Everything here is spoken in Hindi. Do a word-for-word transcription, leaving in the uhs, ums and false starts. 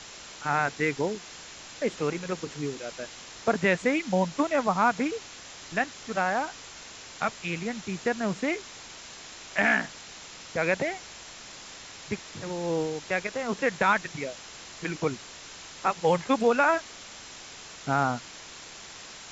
हाँ देखो, स्टोरी में तो कुछ भी हो जाता है। पर जैसे ही मोन्टू ने वहां भी लंच चुराया, अब एलियन टीचर ने उसे क्या कहते हैं, दिक- वो क्या कहते हैं, उसे डांट दिया। बिल्कुल। अब मोन्टू बोला। हाँ